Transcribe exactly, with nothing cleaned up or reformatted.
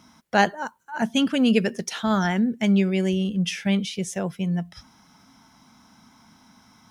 But I think when you give it the time and you really entrench yourself in the